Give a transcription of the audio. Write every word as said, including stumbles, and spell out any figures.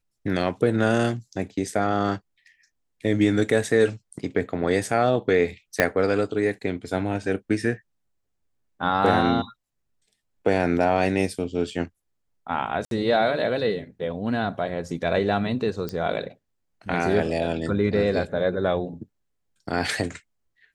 No, pues nada, aquí estaba eh, viendo qué hacer y pues como hoy es sábado, pues se acuerda el otro día que empezamos a hacer quizzes, pues, Ah, an- pues andaba en eso, socio. ah, sí, hágale, hágale. De una, para ejercitar ahí la mente, socio, hágale. Me sirve Hágale, para el hágale, tiempo libre de las entonces. tareas de la U. Hágale.